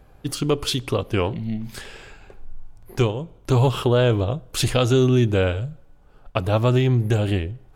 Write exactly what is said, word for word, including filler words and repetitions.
je třeba příklad, jo. Mm-hmm. Do toho chléva přicházeli lidé a dávali jim dary